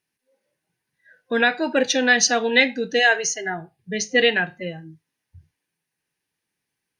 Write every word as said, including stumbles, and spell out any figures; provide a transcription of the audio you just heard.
Honako pertsona ezagunek dute abizen hau, besteren artean.